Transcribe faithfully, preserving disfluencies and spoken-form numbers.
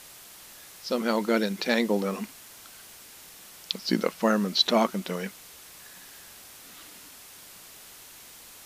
somehow got entangled in them. Let's see, the fireman's talking to him.